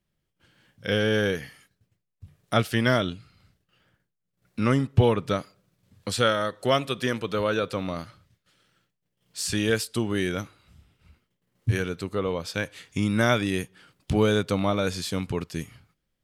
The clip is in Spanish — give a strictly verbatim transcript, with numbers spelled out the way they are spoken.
Eh, al final, no importa, o sea, cuánto tiempo te vaya a tomar, si es tu vida, y eres tú que lo vas a hacer, y nadie puede tomar la decisión por ti.